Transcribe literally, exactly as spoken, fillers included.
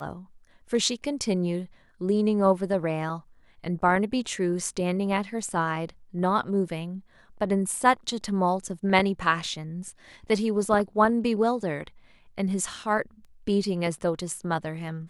for she continued, leaning over the rail, and Barnaby True standing at her side, not moving, but in such a tumult of many passions that he was like one bewildered, and his heart beating as though to smother him.